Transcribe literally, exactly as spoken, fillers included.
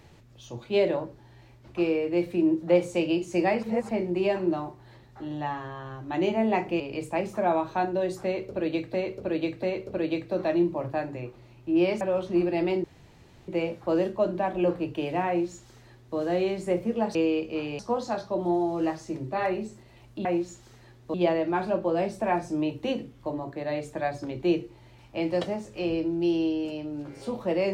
sugiero que de, de seguir, sigáis defendiendo la manera en la que estáis trabajando este proyecto, proyecto, proyecto tan importante, y es daros libremente poder contar lo que queráis, podáis decir las eh, eh, cosas como las sintáis y, y además lo podáis transmitir como queráis transmitir. Entonces, eh, mi sugerencia